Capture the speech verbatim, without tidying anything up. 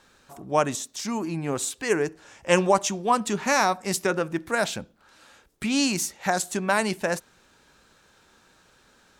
what is true in your spirit and what you want to have instead of depression. Peace has to manifest